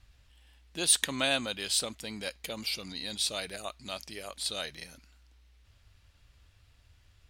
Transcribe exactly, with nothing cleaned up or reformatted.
This commandment is something that comes from the inside out, not the outside in.